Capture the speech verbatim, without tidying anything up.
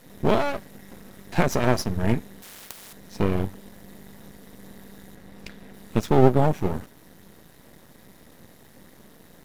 What? That's awesome, right? So, that's what we're going for.